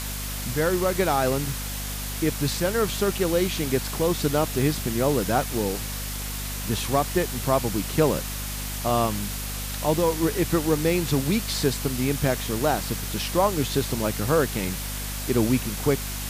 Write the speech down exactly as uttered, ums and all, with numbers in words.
very rugged island. If the center of circulation gets close enough to Hispaniola, that will disrupt it and probably kill it. Um, although if it remains a weak system, the impacts are less. If it's a stronger system like a hurricane, it'll weaken quick